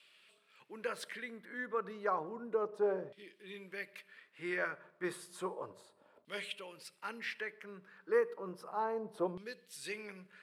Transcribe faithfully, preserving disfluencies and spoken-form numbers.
Und das klingt über die Jahrhunderte hinweg her bis zu uns. Möchte uns anstecken, lädt uns ein zum Mitsingen